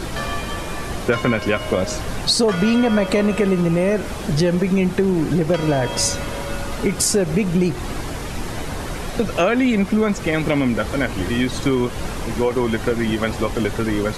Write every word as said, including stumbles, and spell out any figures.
Definitely, of course. So being a mechanical engineer, jumping into liberal arts, it's a big leap. The early influence came from him, definitely. He used to go to literary events, local literary events,